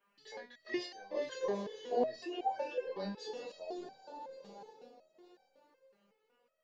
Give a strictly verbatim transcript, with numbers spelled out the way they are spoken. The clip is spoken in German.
der Leuchtstoff ohne Signalrelevant zu verfahren.